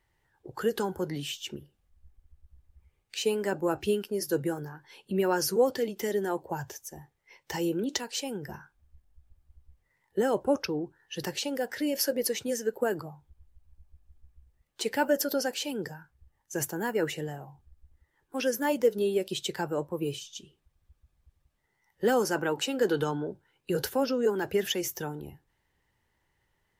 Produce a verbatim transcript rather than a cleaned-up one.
ukrytą pod liśćmi. Księga była pięknie zdobiona i miała złote litery na okładce. Tajemnicza księga. Leo poczuł, że ta księga kryje w sobie coś niezwykłego. Ciekawe, co to za księga? Zastanawiał się Leo. Może znajdę w niej jakieś ciekawe opowieści. Leo zabrał księgę do domu i otworzył ją na pierwszej stronie.